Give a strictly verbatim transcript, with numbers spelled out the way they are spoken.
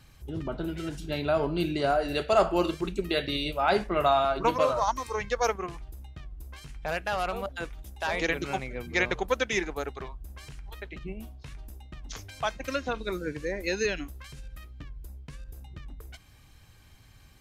இன்னும் button litre வச்சிருக்காங்களா? ஒண்ணும் இல்லையா? இது எப்பரா போறது? பிடிக்க முடியாடி, வாய்ப்புலடா. இங்க பாரு. ஆமா ப்ரோ, இங்க பாரு ப்ரோ. கரெக்ட்டா வரும்போது டாய் நினைக்கிறேன். இங்க ரெண்டு குப்பை தொட்டி இருக்கு பாரு ப்ரோ. குப்பை தொட்டி பத்து கிலோ சரக்கு இருக்குது. எது வேணும்?